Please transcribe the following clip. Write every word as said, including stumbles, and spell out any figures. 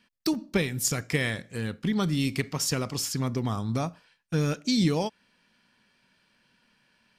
Tu pensa che, eh, prima di che passi alla prossima domanda, eh, io